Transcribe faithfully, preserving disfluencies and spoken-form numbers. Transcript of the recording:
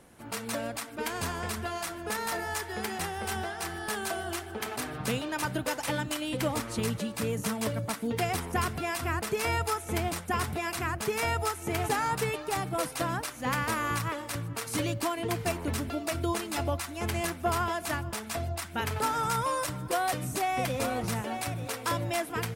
Bem na madrugada ela me ligou, cheio de tesão, louca pra fuder. Sapinha, cadê você? Sapinha, cadê você? Sabe que é gostosa. Silicone no peito, bumbum bem durinha, boquinha nervosa. Batom cor de cereja, a mesma